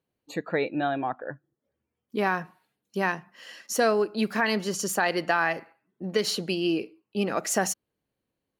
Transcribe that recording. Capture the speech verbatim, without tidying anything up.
to create Melly Marker. Yeah. Yeah. So you kind of just decided that this should be, you know, accessible